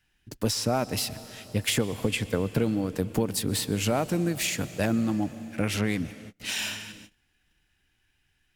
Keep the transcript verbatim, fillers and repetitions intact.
підписатися, якщо ви хочете отримувати порцію свіжатини в щоденному режимі.